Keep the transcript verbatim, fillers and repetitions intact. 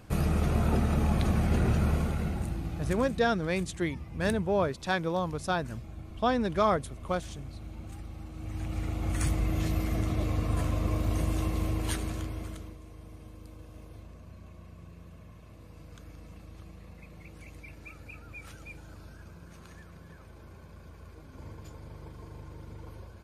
As they went down the main street, men and boys tagged along beside them, plying the guards with questions.